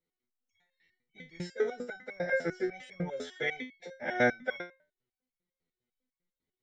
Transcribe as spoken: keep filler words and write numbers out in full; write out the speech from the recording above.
He discovers that the assassination was faked and uh,